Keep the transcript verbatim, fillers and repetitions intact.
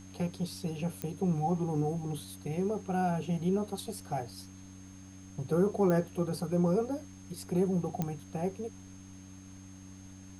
quer que seja feito um módulo novo no sistema para gerir notas fiscais. Então eu coleto toda essa demanda, escrevo um documento técnico